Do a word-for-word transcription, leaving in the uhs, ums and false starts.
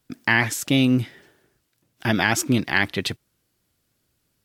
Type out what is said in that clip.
asking, I'm asking an actor to